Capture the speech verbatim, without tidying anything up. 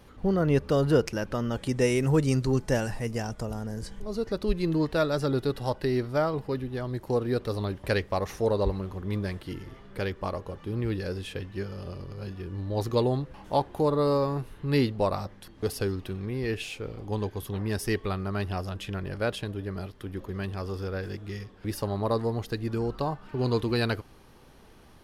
Honnan jött az ötlet annak idején? Hogy indult el egyáltalán ez? Az ötlet úgy indult el ezelőtt öt-hat évvel, hogy ugye amikor jött ez a nagy kerékpáros forradalom, amikor mindenki kerékpárra akart ülni, ugye ez is egy, egy mozgalom, akkor négy barát összeültünk mi, és gondolkoztunk, hogy milyen szép lenne Mennyházán csinálni a versenyt, ugye, mert tudjuk, hogy Mennyház azért eléggé vissza van maradva most egy idő óta. Gondoltuk, hogy ennek